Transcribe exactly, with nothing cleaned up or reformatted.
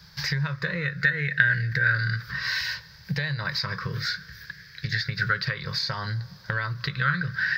To have day day and um, day and night cycles, you just need to rotate your sun around a particular angle.